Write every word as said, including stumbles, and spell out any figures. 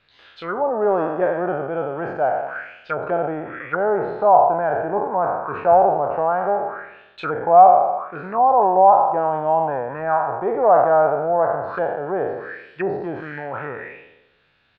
So we want to really get rid of a bit of the wrist action. So it's going to be very soft. And if you look at my, the shoulders, my triangle, to the club, there's not a lot going on there. Now, the bigger I go, the more I can set the wrist. This gives me more head.